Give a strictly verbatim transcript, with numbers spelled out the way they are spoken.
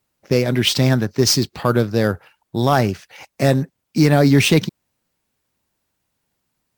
they understand that this is part of their life. And, you know, you're shaking